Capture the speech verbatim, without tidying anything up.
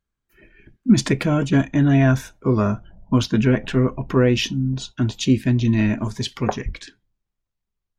Mister Khaja Inayat Ullah was the Director of Operations and Chief Engineer of this project.